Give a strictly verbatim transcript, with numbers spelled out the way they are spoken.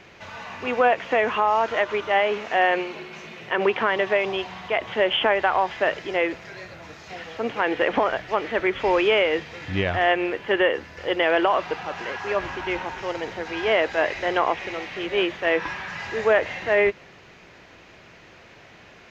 We work so hard every day, um, and we kind of only get to show that off at, you know, sometimes once every four years yeah. um, to the, you know, a lot of the public. We obviously do have tournaments every year, but they're not often on T V, so we work so